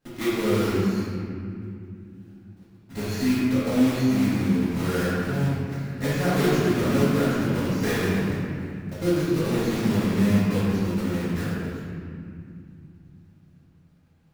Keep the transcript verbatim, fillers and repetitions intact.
it was to seek the only season of prayer. And not literally, I know that's what I'm saying. But this is the only season of man focused on prayer.